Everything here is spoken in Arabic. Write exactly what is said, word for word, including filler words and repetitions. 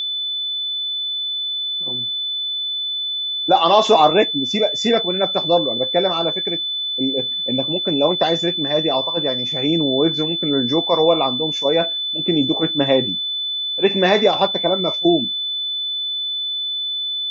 لا انا اقصد على الريتم، سيبك سيبك من انك تحضر له، انا بتكلم على فكره ال- انك ممكن لو انت عايز رتم هادي، اعتقد يعني شاهين وويجز ممكن الجوكر هو اللي عندهم شويه ممكن يدوك رتم هادي، رتم هادي او حتى كلام مفهوم.